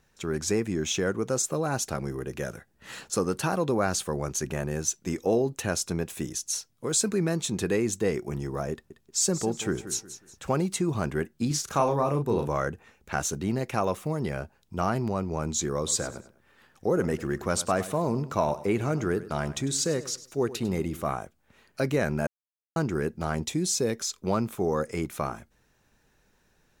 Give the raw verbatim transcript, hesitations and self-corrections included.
Xavier shared with us the last time we were together. So the title to ask for once again is The Old Testament Feasts, or simply mention today's date when you write Simple, Simple Truths, Truths, twenty-two hundred East Colorado Boulevard, Pasadena, California, nine one one zero seven. Or to make a request by phone, call eight hundred, nine two six, one four eight five. Again, that's eight hundred, nine two six, one four eight five.